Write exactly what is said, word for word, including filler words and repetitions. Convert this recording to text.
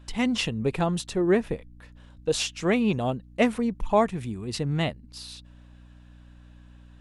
Tension becomes terrific. The strain on every part of you is immense.